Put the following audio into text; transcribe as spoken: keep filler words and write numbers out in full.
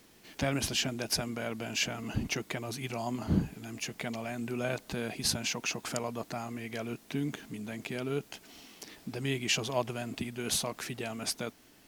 Természetesen decemberben sem csökken az iram, nem csökken a lendület, hiszen sok-sok feladat áll még előttünk, mindenki előtt, de mégis az adventi időszak figyelmeztet